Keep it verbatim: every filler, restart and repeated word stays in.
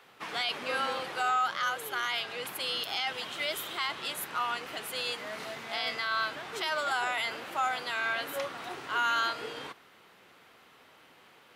Like you go outside and you see every trees have its own cuisine, and um, traveler and foreigners um,